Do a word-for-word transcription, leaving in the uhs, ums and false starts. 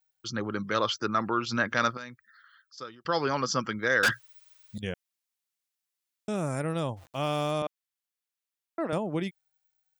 and they would embellish the numbers and that kind of thing. So you're probably onto something there. Yeah. Uh, I don't know. Uh, I don't know. What do you